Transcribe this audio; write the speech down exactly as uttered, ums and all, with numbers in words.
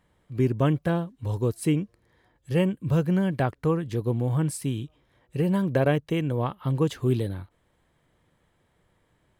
ᱵᱤᱨᱵᱟᱱᱴᱟ ᱵᱷᱚᱜᱚᱛ ᱥᱤᱝ ᱨᱮᱱ ᱵᱷᱟᱹᱜᱱᱟᱹ ᱰᱚᱠᱴᱚᱨ ᱡᱚᱜᱢᱚᱦᱚᱱ ᱥᱤᱝ ᱨᱮᱱᱟᱜ ᱫᱟᱨᱟᱭ ᱛᱮ ᱱᱚᱣᱟ ᱟᱸᱜᱚᱪ ᱦᱩᱭ ᱞᱮᱱᱟ ᱾